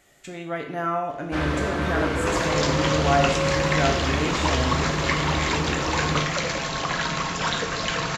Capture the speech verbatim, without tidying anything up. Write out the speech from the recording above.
right now. I mean, until cannabis is fully legalized through recreation.